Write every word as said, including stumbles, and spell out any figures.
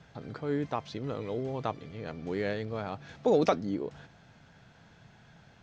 神區搭閃亮佬，搭型嘅人唔會嘅應該嚇，不過好得意喎。